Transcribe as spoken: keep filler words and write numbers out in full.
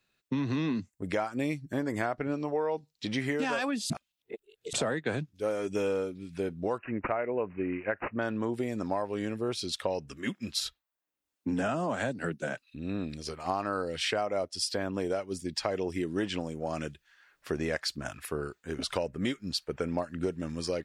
Mm-hmm. We got any? Anything happening in the world? Did you hear yeah, that? Yeah, I was... Sorry, go ahead. The, the the working title of the X-Men movie in the Marvel Universe is called The Mutants. No, I hadn't heard that. Mm, as an honor, a shout out to Stan Lee. That was the title he originally wanted for the X-Men. For it was called The Mutants, but then Martin Goodman was like,